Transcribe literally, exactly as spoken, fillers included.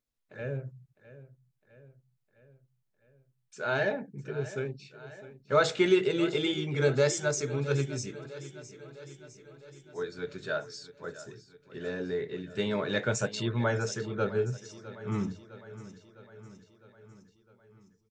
É. Ah, é? Interessante. Eu acho que ele, ele, ele engrandece na segunda revisita. Os Oito Odiados, pode ser. Ele é, ele, ele tem, ele é cansativo, mas a segunda vez. Hum.